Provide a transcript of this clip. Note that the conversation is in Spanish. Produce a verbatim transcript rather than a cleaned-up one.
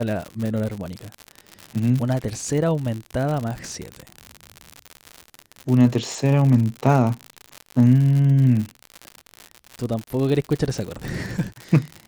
la menor armónica. Uh-huh. Una tercera aumentada más siete. Una tercera aumentada. Mm. Tú tampoco querés escuchar ese acorde.